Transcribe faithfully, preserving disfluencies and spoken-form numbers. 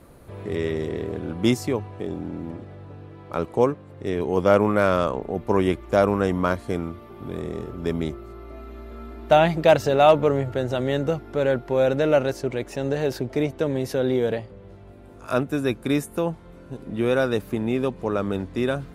eh, el vicio en alcohol eh, o dar una o proyectar una imagen de, de mí. Estaba encarcelado por mis pensamientos, pero el poder de la resurrección de Jesucristo me hizo libre. Antes de Cristo, yo era definido por la mentira